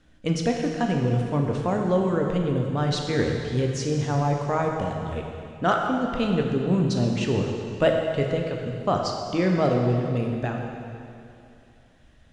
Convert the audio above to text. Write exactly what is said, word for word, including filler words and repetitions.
Inspector Cutting would have formed a far lower opinion of my spirit if he had seen how I cried that night. Not from the pain of the wounds, I am sure, but to think of the fuss dear mother would have made about it.